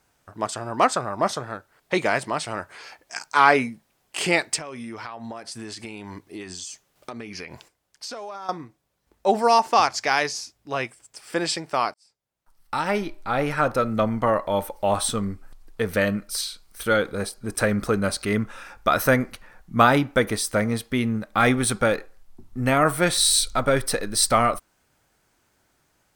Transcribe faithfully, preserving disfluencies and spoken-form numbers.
Or Monster Hunter, Monster Hunter, Monster Hunter. Hey guys, Monster Hunter. I can't tell you how much this game is amazing. So, um, overall thoughts, guys. Like, finishing thoughts. I I had a number of awesome events throughout this the time playing this game, but I think my biggest thing has been I was a bit nervous about it at the start.